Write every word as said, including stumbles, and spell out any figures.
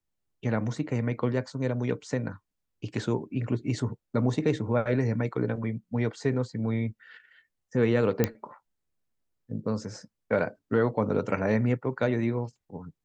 que la música de Michael Jackson era muy obscena y que su, inclu- y su, la música y sus bailes de Michael eran muy, muy obscenos y muy, se veía grotesco. Entonces, ahora, luego cuando lo trasladé a mi época, yo digo, "Oh,